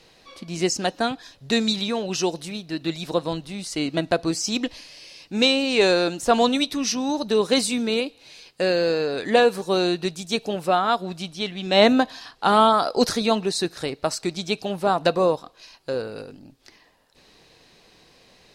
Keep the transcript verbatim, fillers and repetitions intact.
Tu disais ce matin, deux millions aujourd'hui de, de livres vendus, c'est même pas possible. Mais euh, ça m'ennuie toujours de résumer euh, l'œuvre de Didier Convart ou Didier lui-même à, au Triangle secret. Parce que Didier Convart, d'abord... Euh,